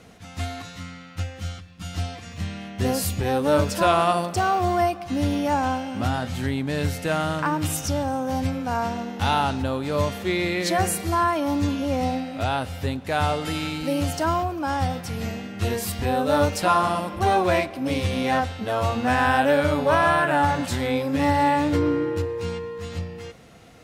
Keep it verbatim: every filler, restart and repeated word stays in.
This pillow talk, don't wake me up. My dream is done, I'm still in love. I know your fear, just lying here. I think I'll leave, please don't, my dear. This pillow talk will wake me up no matter what I'm dreaming.